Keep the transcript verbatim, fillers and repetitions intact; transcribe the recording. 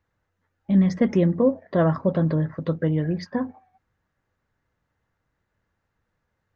En este tiempo trabajó tanto de fotoperiodista.